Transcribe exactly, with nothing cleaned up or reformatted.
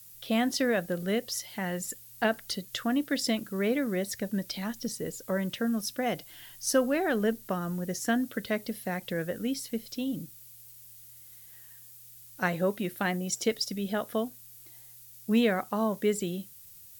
Cancer of the lips has up to twenty percent greater risk of metastasis or internal spread, so wear a lip balm with a sun protective factor of at least fifteen. I hope you find these tips to be helpful. We are all busy